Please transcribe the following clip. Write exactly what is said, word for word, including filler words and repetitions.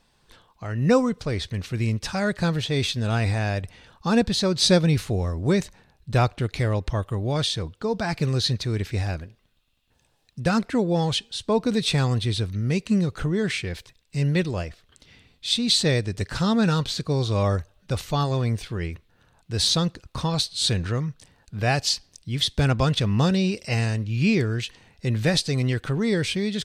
are no replacement for the entire conversation that I had on episode seventy-four with Doctor Carol Parker Walsh, so go back and listen to it if you haven't. Doctor Walsh spoke of the challenges of making a career shift in midlife. She said that the common obstacles are the following three. The sunk cost syndrome, that's you've spent a bunch of money and years investing in your career, so you're just